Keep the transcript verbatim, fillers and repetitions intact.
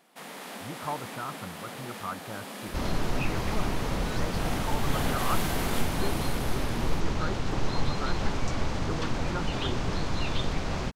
You call the shots and listen to your podcast too. Guess what? Call them up your audience. It's a great on the record. It works just for you.